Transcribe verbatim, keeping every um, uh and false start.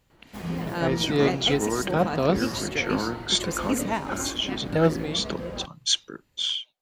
Um, and it's tapos, which was his house. Tells me